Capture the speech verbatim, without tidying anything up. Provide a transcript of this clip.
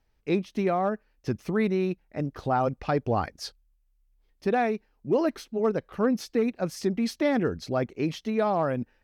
H D R to three D, and cloud pipelines. Today, we'll explore the current state of S M P E standards like H D R and